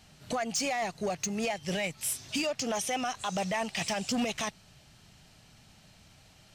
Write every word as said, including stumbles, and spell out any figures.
kwa njia ya kuwatumia threats. Hiyo tunasema abadan katan tumeka